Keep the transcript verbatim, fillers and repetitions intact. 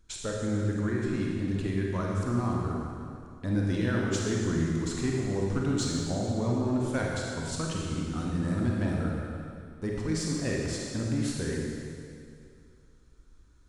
respecting the degree of heat indicated by the thermometer, and that the air which they breathed was capable of producing all the well-known effects of such a heat on inanimate matter, they placed some eggs in a beefsteak